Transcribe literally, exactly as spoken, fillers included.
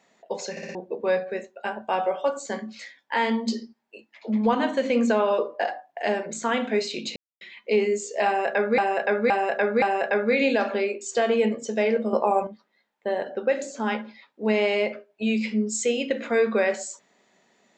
also work with uh, Barbara Hodson. And one of the things I'll uh, um, signpost you to is uh, a, re a, re a, re a really lovely study, and it's available on the, the website, where you can see the progress